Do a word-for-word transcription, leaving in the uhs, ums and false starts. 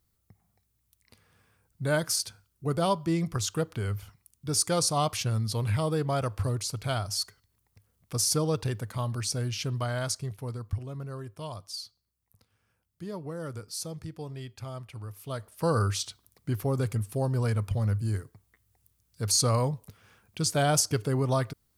Next, without being prescriptive, discuss options on how they might approach the task. Facilitate the conversation by asking for their preliminary thoughts. Be aware that some people need time to reflect first before they can formulate a point of view. If so, just ask if they would like to